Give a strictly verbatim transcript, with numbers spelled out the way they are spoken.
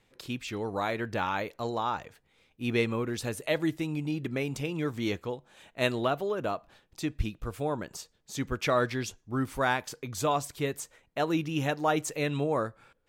keeps your ride or die alive. eBay Motors has everything you need to maintain your vehicle and level it up to peak performance. Superchargers, roof racks, exhaust kits, L E D headlights, and more.